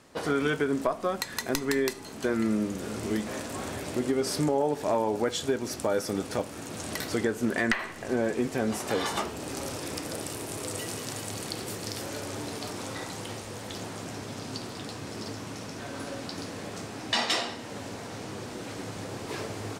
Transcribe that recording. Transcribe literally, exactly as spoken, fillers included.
A little bit in butter, and we then we we give a small of our vegetable spice on the top, so it gets an en uh, intense taste.